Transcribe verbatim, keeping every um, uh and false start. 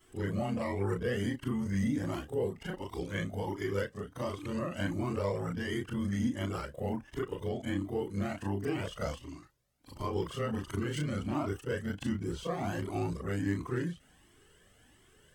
with one dollar a day to the, and I quote, typical, end quote, electric customer, and one dollar a day to the, and I quote, typical, end quote, natural gas customer. The Public Service Commission is not expected to decide on the rate increase.